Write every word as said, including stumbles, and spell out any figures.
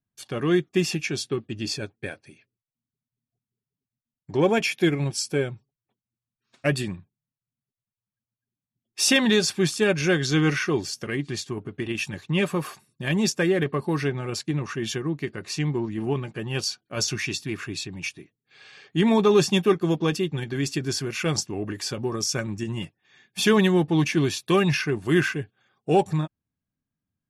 второй — тысяча сто пятьдесят пятый. Глава четырнадцатая. один. Семь лет спустя Джек завершил строительство поперечных нефов, и они стояли похожие на раскинувшиеся руки, как символ его, наконец, осуществившейся мечты. Ему удалось не только воплотить, но и довести до совершенства облик собора Сен-Дени. Все у него получилось тоньше, выше, окна